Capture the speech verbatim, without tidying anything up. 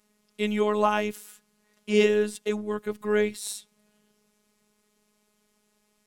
in your life is a work of grace.